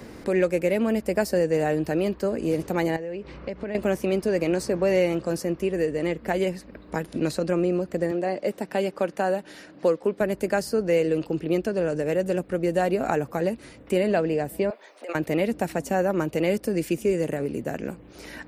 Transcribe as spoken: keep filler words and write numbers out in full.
Pues lo que queremos en este caso desde el Ayuntamiento y en esta mañana de hoy es poner en conocimiento de que no se pueden consentir de tener calles para nosotros mismos, que tendrán estas calles cortadas por culpa en este caso de los incumplimientos de los deberes de los propietarios, a los cuales tienen la obligación de mantener estas fachadas, mantener estos edificios y de rehabilitarlos.